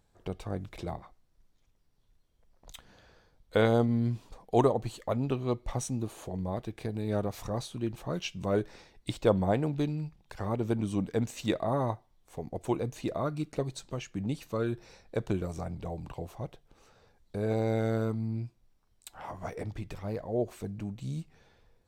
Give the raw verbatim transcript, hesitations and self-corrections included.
Dateien klar. Ähm, oder ob ich andere passende Formate kenne. Ja, da fragst du den Falschen, weil ich der Meinung bin, gerade wenn du so ein M vier A, vom, obwohl M vier A geht, glaube ich, zum Beispiel nicht, weil Apple da seinen Daumen drauf hat. Ähm, bei M P drei auch, wenn du die